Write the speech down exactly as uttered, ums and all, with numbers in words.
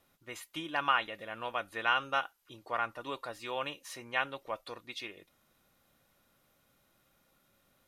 Vestì la maglia della Nuova Zelanda in quarantadue occasioni segnando quattordici reti.